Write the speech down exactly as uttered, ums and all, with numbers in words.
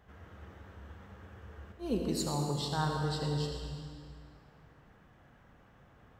E aí, pessoal, gostaram? Deixa aí nos